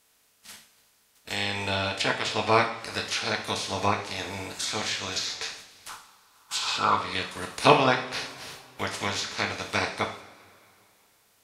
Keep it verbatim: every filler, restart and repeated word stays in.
in uh, Czechoslovakia, the Czechoslovakian Socialist Soviet Republic, which was kind of the backup